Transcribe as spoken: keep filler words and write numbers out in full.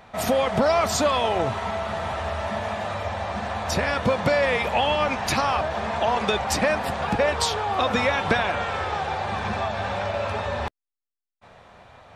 For Brasso. Tampa Bay on top on the tenth pitch of the at-bat.